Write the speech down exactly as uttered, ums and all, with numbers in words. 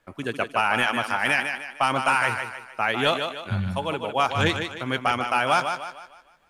เพื่อจะจับปลาเนี่ยเอามาขายเนี่ยปลามันตายตายเยอะเขาก็เลยบอกว่าเฮ้ยทำไมปลามันตายวะ